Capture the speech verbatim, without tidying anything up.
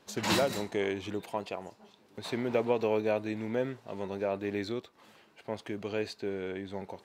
Ce but-là, donc euh, je le prends entièrement. C'est mieux d'abord de regarder nous-mêmes avant de regarder les autres. Je pense que Brest, euh, ils ont encore